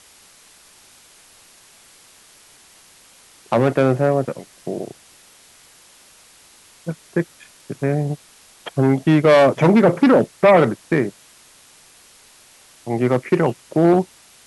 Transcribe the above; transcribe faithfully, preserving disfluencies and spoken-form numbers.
잠을 때는 사용하지 않고. 플라스틱 시계. 전기가, 전기가 필요 없다 그랬지. 전기가 필요 없고,